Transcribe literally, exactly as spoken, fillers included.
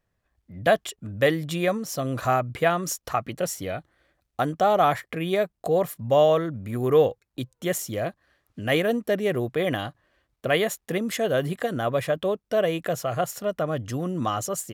डच् Belgium संघाभ्यां स्थापितस्य अन्ताराष्ट्रियकोर्फ्बौल् bureau इत्यस्य नैरन्तर्यरूपेण त्रयस्त्रिंशदधिकनवशतोत्तरैकसहस्रतम जून् मासस्य